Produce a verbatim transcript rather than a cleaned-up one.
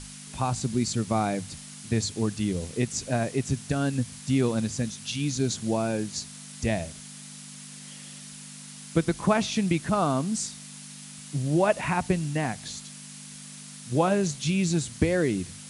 possibly survived this ordeal. It's uh, it's a done deal in a sense. Jesus was dead. But the question becomes, what happened next? Was Jesus buried?